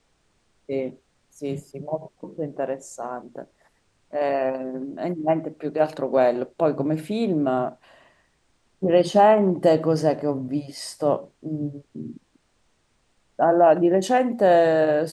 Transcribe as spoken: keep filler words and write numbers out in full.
Sì, sì, sì, molto, molto interessante. Eh, e niente più che altro quello. Poi come film, di recente, cos'è che ho visto? Mm, Allora, di recente